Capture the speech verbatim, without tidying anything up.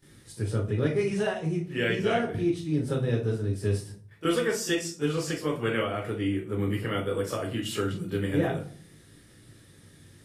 or something. Like he's at he, yeah, he's exactly. got a PhD in something that doesn't exist. There's like a six there's a six month window after the, the movie came out that like saw a huge surge in the demand. Yeah.